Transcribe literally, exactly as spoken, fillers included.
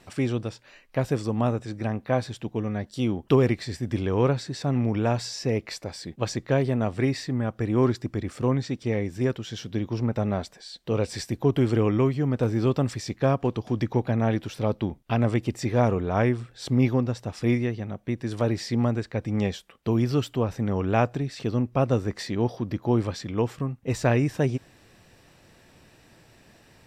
αφίζοντας κάθε εβδομάδα τις γκρανκάσεις του κολονακίου, το έριξε στην τηλεόραση σαν μουλάς σε έκσταση. Βασικά για να βρίσει με απεριόριστη περιφρόνηση και αηδία τους εσωτερικούς μετανάστες. Το ρατσιστικό του υβρεολόγιο μεταδιδόταν φυσικά από το χουντικό κανάλι του στρατού. Άναβε και τσιγάρο live, σμίγοντας τα φρύδια για να πει τις βαρισίμαντες κατηνιές του. Το είδος του αθηνεολάτρη, σχεδόν πάντα δεξιό χουντικό ή βασιλόφρον, εσαΐθαγε